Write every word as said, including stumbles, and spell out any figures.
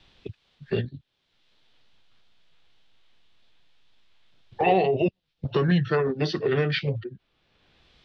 فاهم؟ اه هم مهتمين فعلا، الناس الاغنياء مش مهتمين.